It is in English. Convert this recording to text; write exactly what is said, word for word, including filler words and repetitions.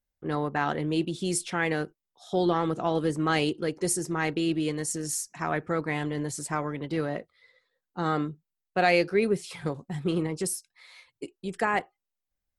know about. And maybe he's trying to hold on with all of his might. Like, this is my baby and this is how I programmed and this is how we're going to do it. Um, but I agree with you. I mean, I just, you've got